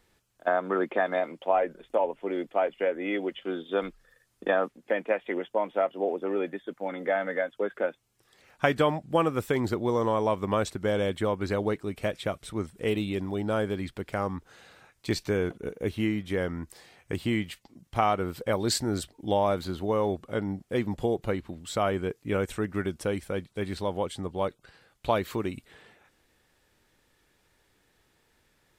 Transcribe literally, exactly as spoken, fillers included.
um, really came out and played the style of footy we played throughout the year, which was um, you know, fantastic response after what was a really disappointing game against West Coast. Hey, Dom, one of the things that Will and I love the most about our job is our weekly catch-ups with Eddie, and we know that he's become just a, a huge um, a huge part of our listeners' lives as well. And even Port people say that, you know, through gritted teeth, they they just love watching the bloke play footy.